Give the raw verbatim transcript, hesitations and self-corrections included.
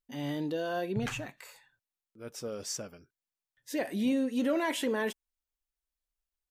and uh, give me a check. That's a seven. So yeah, you, you don't actually manage